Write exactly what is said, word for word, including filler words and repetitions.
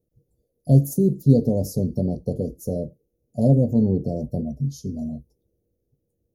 Egy szép fiatalasszonyt temettek egyszer, erre vonult el a temetési menet.